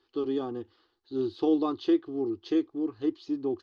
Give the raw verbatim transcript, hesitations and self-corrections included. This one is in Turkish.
Yani soldan çek vur, çek vur hepsi doksan.